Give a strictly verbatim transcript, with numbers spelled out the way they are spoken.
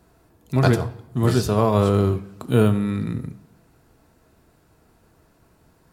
Moi, je vais, moi, je vais savoir... Euh, euh,